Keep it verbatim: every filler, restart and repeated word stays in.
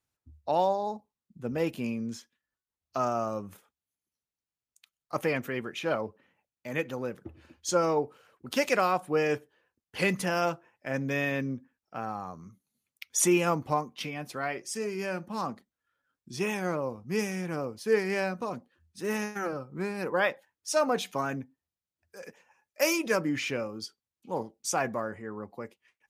all the makings of a fan favorite show, and it delivered. So we kick it off with Penta and then um, C M Punk chants, right? C M Punk, zero, miedo, C M Punk, zero, miedo, right? So much fun. A E W shows, little sidebar here real quick.